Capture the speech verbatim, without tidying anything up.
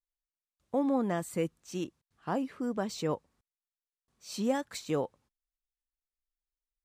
主な設置・配布場所、市役所、